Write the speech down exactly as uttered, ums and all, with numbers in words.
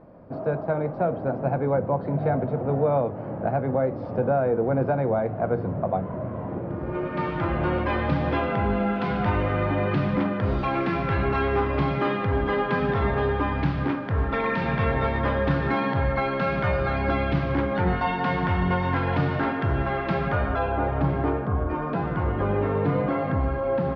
Mister Tony Tubbs, that's the heavyweight boxing championship of the world. The heavyweights today, the winners anyway, Everton. Bye-bye.